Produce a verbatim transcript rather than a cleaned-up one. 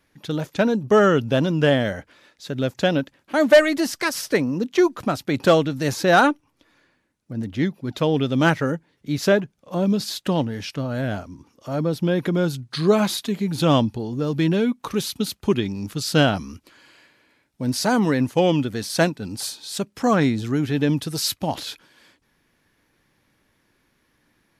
To Lieutenant Bird then and there. Said Lieutenant, "How very disgusting! The Duke must be told of this here." When the Duke were told of the matter, he said, "I'm astonished, I am. I must make a most drastic example. There'll be no Christmas pudding for Sam." When Sam were informed of his sentence, surprise rooted him to the spot.